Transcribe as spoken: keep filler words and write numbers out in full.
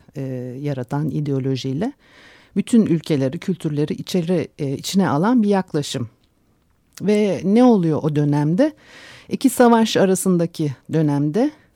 e, yaratan ideolojiyle bütün ülkeleri, kültürleri içeri e, içine alan bir yaklaşım. Ve ne oluyor o dönemde? İki savaş arasındaki dönemde